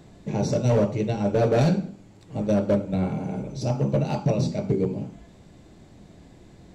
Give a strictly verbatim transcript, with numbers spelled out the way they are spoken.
hasanah wa qina adzaban adzaban nar. Sampun pada apal sakabeh mah.